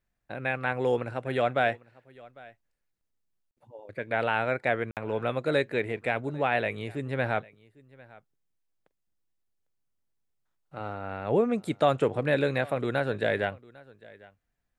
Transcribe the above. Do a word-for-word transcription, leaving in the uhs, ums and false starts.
นางนางโรมนะครับพอย้อนไปโอ้โหจากดาราก็กลายเป็นนางโรมแล้วมันก็เลยเกิดเหตุการณ์วุ่นวายอะไรอย่างนี้ขึ้นใช่ไหมครับอ่าโอ้ยมันกี่ตอนจบครับเนี่ยเรื่องเนี้ยฟังดูน่าสนใจจัง